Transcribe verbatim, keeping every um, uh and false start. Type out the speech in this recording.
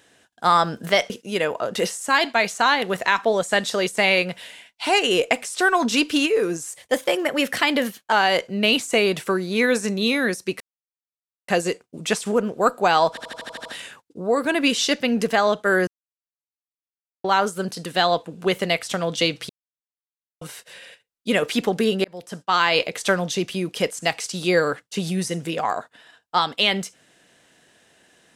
Um, that, you know, just side by side with Apple essentially saying, hey, external G P Us, the thing that we've kind of uh, naysayed for years and years because, because it just wouldn't work well. We're going to be shipping developers allows them to develop with an external G P U of, you know, people being able to buy external G P U kits next year to use in V R. Um, and